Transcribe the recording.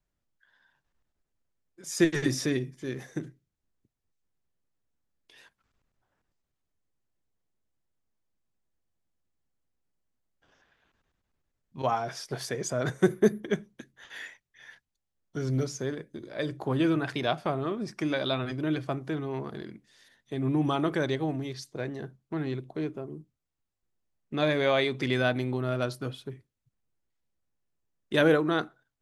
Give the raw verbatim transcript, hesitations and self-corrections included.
Sí, sí, sí. Buah, no sé, ¿sabes? Pues no sé, el cuello de una jirafa, ¿no? Es que la, la nariz de un elefante no, en, en un humano quedaría como muy extraña. Bueno, y el cuello también. No le veo ahí utilidad a ninguna de las dos, sí. Y a ver, una.